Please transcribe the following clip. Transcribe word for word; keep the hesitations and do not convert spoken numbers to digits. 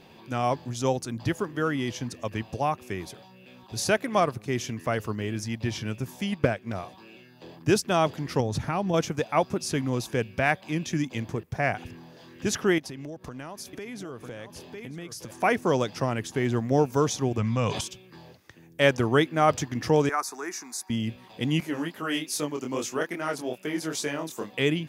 knob results in different variations of a block phaser. The second modification Pfeiffer made is the addition of the feedback knob. This knob controls how much of the output signal is fed back into the input path. This creates a more pronounced phaser effect and makes the Pfeiffer Electronics phaser more versatile than most. Add the rate knob to control the oscillation speed, and you can recreate some of the most recognizable phaser sounds from Eddie